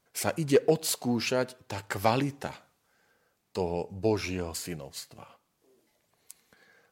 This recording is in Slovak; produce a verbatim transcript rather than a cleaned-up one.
sa ide odskúšať tá kvalita toho Božieho synovstva.